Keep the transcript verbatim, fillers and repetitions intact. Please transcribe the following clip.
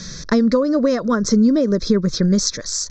I am going away at once, and you may live here with your mistress.